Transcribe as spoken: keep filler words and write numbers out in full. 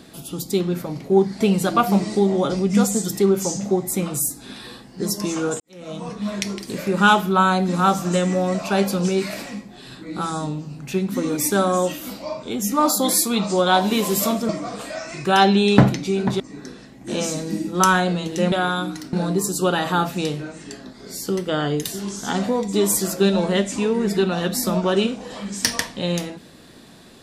to stay away from cold things. Apart from cold water, we just need to stay away from cold things this period. And if you have lime, you have lemon, try to make um drink for yourself. It's not so sweet, but at least it's something. Garlic, ginger, and lime and lemon. This is what I have here. So guys, I hope this is going to help you. It's going to help somebody. And